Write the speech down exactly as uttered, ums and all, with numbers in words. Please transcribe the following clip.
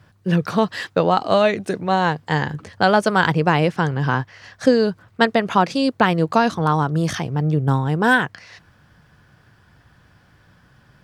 แล้วก็แบบว่าเอ้ยเจ็บมากอ่าแล้วเราจะมาอธิบายให้ฟังนะคะคือมันเป็นเพราะที่ปลายนิ้วก้อยของเราอ่ะมีไขมันอยู่น้อยมาก